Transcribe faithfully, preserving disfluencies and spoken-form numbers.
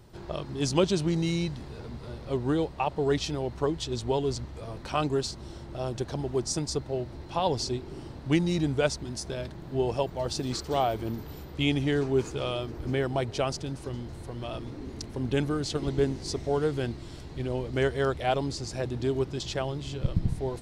Um, as much as we need a real operational approach, as well as uh, Congress uh, to come up with sensible policy, we need investments that will help our cities thrive. And being here with uh, Mayor Mike Johnston from from um, from Denver has certainly been supportive, and you know, Mayor Eric Adams has had to deal with this challenge uh, for